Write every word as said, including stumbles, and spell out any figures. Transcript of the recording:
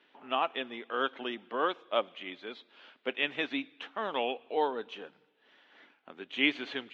not in the earthly birth of Jesus, but in his eternal origin. Now, the Jesus whom